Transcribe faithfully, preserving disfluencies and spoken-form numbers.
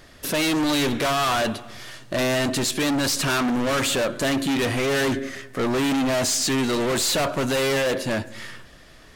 family of God and to spend this time in worship. Thank you to Harry for leading us through the Lord's Supper there at uh,